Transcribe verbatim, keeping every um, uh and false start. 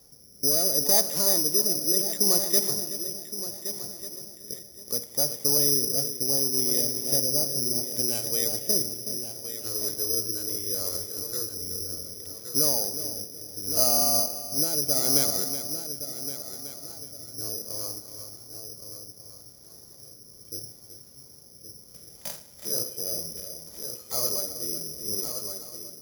Well, at that time, it didn't make too much difference. But that's the way that's the way we uh, set it up, and it's been that way ever since. In other words, there wasn't any uh, conservative. No, uh, not as I remember. Not as I remember. No. Um, yes. Um, I would like the. I would like the.